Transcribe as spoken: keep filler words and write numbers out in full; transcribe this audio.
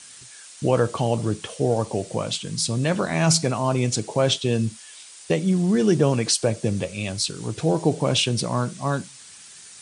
what are called rhetorical questions. So never ask an audience a question that you really don't expect them to answer. Rhetorical questions aren't, aren't